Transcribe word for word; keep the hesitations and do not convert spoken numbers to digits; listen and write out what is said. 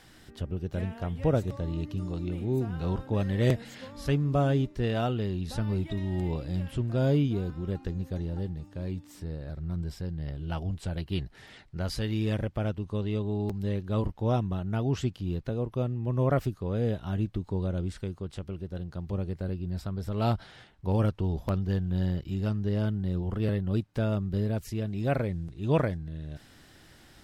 txapelketaren kanporaketari ekingo diogu. Gaurkoan ere zeinbait ale izango ditugu entzungai gure teknikaria den Ekaitz Hernandezen laguntzarekin. Da zeri erreparatuko diogu gaurkoan, ba, nagusiki eta gaurkoan monografiko, eh, arituko gara Bizkaiko txapelketaren kanporaketarekin esan bezala. Gogoratu joan den eh, igandean eh, urriaren hogeita bederatzian igarren, igorren eh,